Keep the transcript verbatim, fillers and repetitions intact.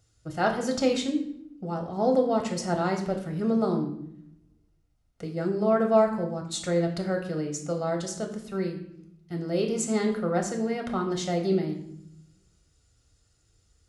Without hesitation, while all the watchers had eyes but for him alone, the young Lord of Arkle walked straight up to Hercules, the largest of the three, and laid his hand caressingly upon the shaggy mane.